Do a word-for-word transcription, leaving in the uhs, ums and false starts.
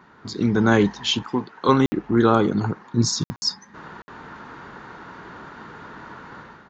In the night, she could only rely on her instincts.